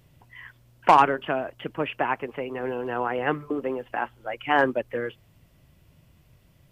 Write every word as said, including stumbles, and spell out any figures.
fodder to, to push back and say, no, no, no, I am moving as fast as I can, but there's